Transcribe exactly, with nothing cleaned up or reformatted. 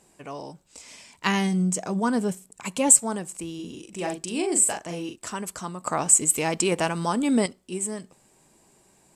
at all. And one of the, I guess one of the, the ideas that they kind of come across is the idea that a monument isn't